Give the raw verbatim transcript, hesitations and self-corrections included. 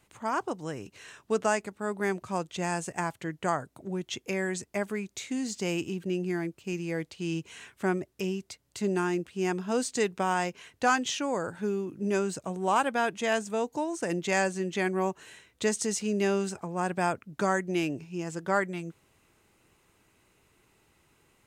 probably would like a program called Jazz After Dark, which airs every Tuesday evening here on K D R T from eight to nine p.m., hosted by Don Shore, who knows a lot about jazz vocals and jazz in general, just as he knows a lot about gardening. He has a gardening